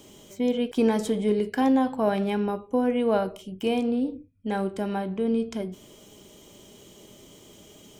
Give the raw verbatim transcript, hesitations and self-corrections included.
Siri kinachojulikana kwa wanyamapori wa kigeni na utamaduni tajiri.